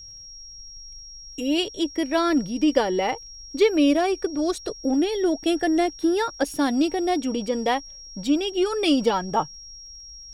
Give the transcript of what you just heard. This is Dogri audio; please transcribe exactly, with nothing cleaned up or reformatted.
एह् इक र्हानगी दी गल्ल ऐ जे मेरा इक दोस्त उ'नें लोकें कन्नै कि'यां असानी कन्नै जुड़ी जंदा ऐ जि'नें गी ओह् नेईं जानदा।